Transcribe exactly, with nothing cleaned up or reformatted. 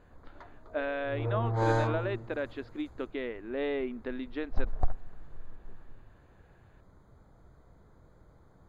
Eh, inoltre nella lettera c'è scritto che le intelligenze